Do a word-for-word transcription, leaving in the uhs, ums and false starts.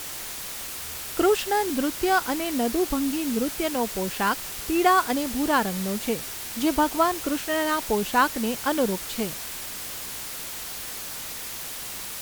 કૃષ્ણ નૃત્ય અને નદુભંગી નૃત્યનો પોશાક પીળા અને ભૂરા રંગનો છે, જે ભગવાન કૃષ્ણના પોશાકને અનુરૂપ છે.